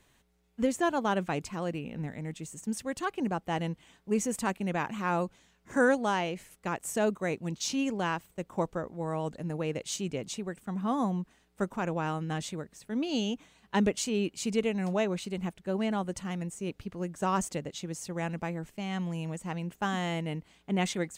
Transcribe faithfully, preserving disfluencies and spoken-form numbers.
there's not a lot of vitality in their energy systems. So we're talking about that, and Lisa's talking about how her life got so great when she left the corporate world in the way that she did. She worked from home for quite a while, and now she works for me. Um, but she, she did it in a way where she didn't have to go in all the time and see people exhausted, that she was surrounded by her family and was having fun. And, and now she works